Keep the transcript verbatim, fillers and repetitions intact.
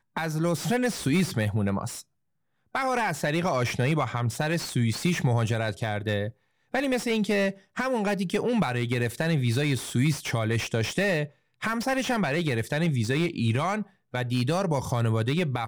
از لوسرن سوئیس مهمون ماست. بهاره از طریق آشنایی با همسر سوئیسیش مهاجرت کرده، ولی مثل این که همون قدری که اون برای گرفتن ویزای سوئیس چالش داشته، همسرش هم برای گرفتن ویزای ایران و دیدار با خانواده